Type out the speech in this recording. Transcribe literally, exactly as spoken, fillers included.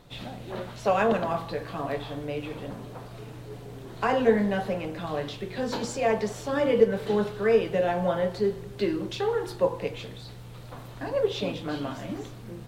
So I went off to college and majored in. I learned nothing in college because, you see, I decided in the fourth grade that I wanted to do children's book pictures. I never changed my mind.